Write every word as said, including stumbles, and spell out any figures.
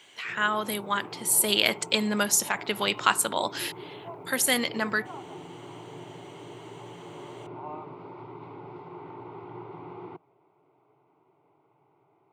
how they want to say it in the most effective way possible. Person number